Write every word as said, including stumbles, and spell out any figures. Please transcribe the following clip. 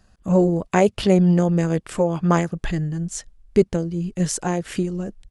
Oh, I claim no merit for my repentance, bitterly as I feel it.